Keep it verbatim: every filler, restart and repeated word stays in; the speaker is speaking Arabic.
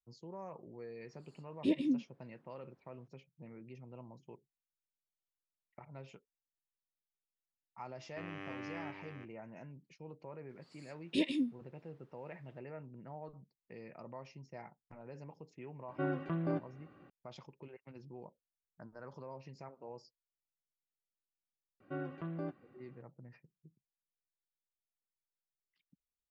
المنصورة، وسيادة دكتور نورمان في مستشفى تانية، الطوارئ بتتحول لمستشفى تانية، ما بتجيش عندنا المنصورة. فاحنا ش... علشان توزيعها حمل، يعني أن شغل الطوارئ بيبقى تقيل قوي، ودكاترة الطوارئ احنا غالبا بنقعد آه، أربعة وعشرين ساعة، أنا لازم آخد في يوم راحة، فاهم قصدي؟ ما ينفعش آخد كل يوم الأسبوع، يعني أنا باخد أربعة وعشرين ساعة متواصل. حبيبي ربنا يخليك.